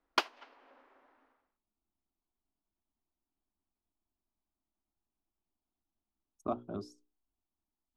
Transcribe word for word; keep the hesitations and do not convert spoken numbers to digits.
صح يا اسطى.